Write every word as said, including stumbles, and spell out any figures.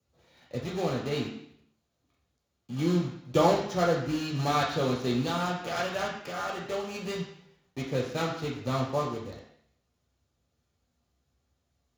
If you go on a date, you don't try to be macho and say, nah, I got it, I got it, don't even, because some chicks don't fuck with that.